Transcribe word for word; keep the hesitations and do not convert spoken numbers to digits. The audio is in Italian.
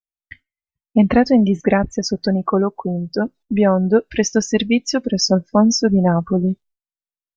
Entrato in disgrazia sotto Niccolò quinto, Biondo prestò servizio presso Alfonso di Napoli.